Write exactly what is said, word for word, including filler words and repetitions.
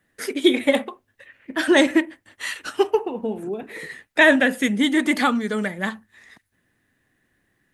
อีกแล้วอะไรโอ้โหการตัดสินที่ยุติธรรมอยู่ตรงไหนล่ะ